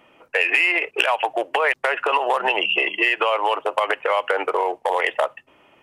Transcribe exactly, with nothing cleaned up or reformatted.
pe zi, le-au făcut băi, au zis că nu vor nimic. Ei doar vor să facă ceva pentru comunitate.